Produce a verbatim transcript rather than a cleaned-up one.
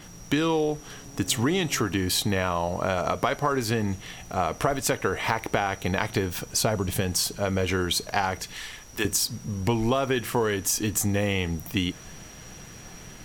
bill that's reintroduced now, uh, a bipartisan uh, Private Sector Hackback and Active Cyber Defense uh, Measures Act that's beloved for its its name, the